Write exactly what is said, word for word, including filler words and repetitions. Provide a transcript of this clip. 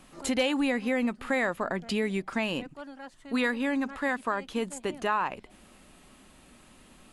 Today we are hearing a prayer for our dear Ukraine. We are hearing a prayer for our kids that died.